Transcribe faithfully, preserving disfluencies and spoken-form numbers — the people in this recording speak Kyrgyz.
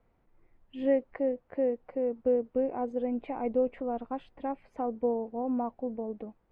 Ж К К К Б Б азырынча айдоочуларга штраф салбоого макул болду.